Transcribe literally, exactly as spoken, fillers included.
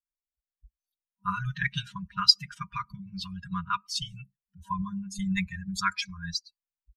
Aludeckel von Plastikverpackungen sollte man abziehen, bevor man sie in den gelben Sack schmeißt.